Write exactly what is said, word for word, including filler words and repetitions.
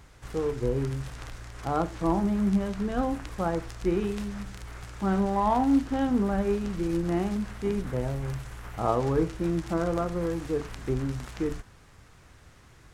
So they are combing his milk like steed, when long-term Lady Nancy Bell are wishing her lover good speed, good